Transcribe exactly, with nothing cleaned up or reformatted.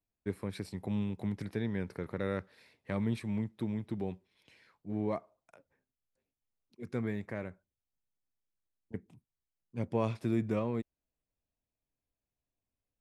Elefante, assim, como, como entretenimento, cara. O cara era realmente muito, muito bom. O, a- eu também, cara. Repórter doidão.